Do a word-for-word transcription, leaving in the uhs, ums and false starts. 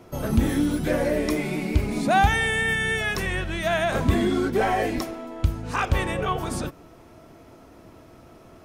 A new day. Say it is, yeah. A new day. How many know it's a